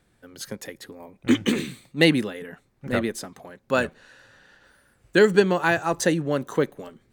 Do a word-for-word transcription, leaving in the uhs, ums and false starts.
It's going to take too long. Maybe later. Maybe okay. at some point. But yeah. there have been, mo- I, I'll tell you one quick one.